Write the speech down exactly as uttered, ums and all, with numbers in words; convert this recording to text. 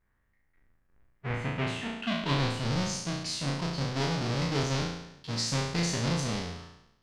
Mais c'était surtout pendant son inspection quotidienne des magasins qu'il sentait sa misère.